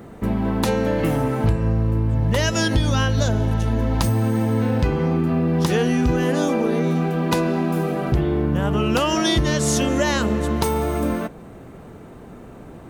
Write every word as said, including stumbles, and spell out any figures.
Never knew I loved you till you went away. Now the loneliness surrounds me.